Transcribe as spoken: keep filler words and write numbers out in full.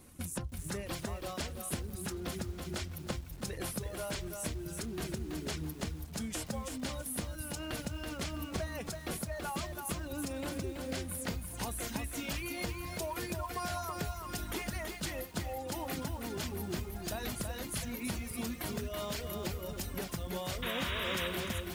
Ne ararsın, ne sorarsın, düşmanmasın ve selamsız. Hasretin boynuma gelecek olur, ben sensiz uykuya yatamam.